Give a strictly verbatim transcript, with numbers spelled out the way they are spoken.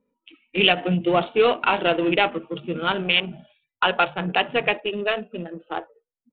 i la puntuació es reduirà proporcionalment al percentatge que tinguen finançat.